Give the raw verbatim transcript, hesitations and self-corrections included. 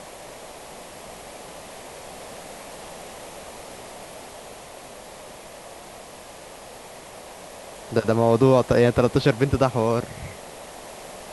ده ده موضوع ط- يعني تلتاشر بنت ده حوار.